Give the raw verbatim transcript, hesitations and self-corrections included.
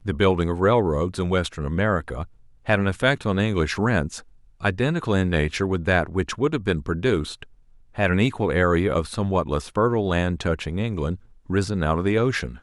The building of railroads in Western America had an effect on English rents identical in nature with that which would have been produced had an equal area of somewhat less fertile land touching England risen out of the ocean.